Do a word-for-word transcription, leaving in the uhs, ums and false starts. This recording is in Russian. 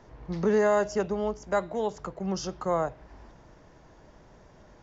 Блядь, я думал, у тебя голос как у мужика.